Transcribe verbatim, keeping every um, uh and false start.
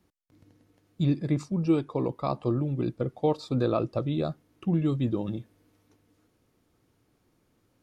Il rifugio è collocato lungo il percorso dell'Alta Via Tullio Vidoni.